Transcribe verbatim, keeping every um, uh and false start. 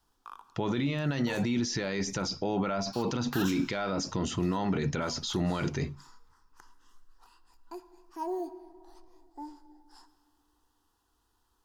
Podrían añadirse a estas obras otras publicadas con su nombre tras su muerte.